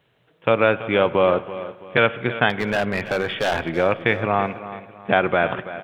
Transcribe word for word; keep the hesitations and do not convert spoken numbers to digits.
تا رضیاباد، ترافیک سنگین در محور شهریار تهران در برخی